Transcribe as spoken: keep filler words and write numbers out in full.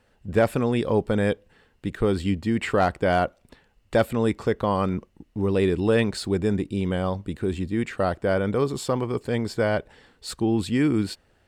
definitely open it because you do track that. Definitely click on related links within the email because you do track that. And those are some of the things that schools use